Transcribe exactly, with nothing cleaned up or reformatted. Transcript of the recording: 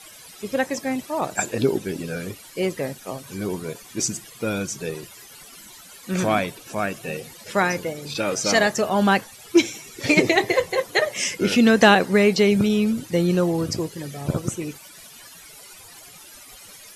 Do you feel like it's going fast? A, a little bit, you know. It is going fast. A little bit. This is Thursday. Mm-hmm. Pride. Pride Day. Friday. Shout, Shout out to all my... If you know that Ray J meme, then you know what we're talking about. Obviously,